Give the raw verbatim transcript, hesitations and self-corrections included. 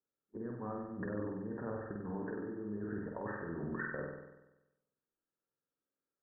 Im ehemaligen Gasometer finden heute regelmäßig Ausstellungen statt.